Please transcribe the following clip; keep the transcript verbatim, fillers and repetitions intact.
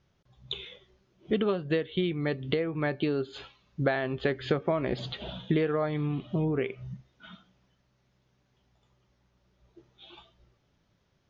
It was there he met Dave Matthews Band saxophonist Leroy Murray.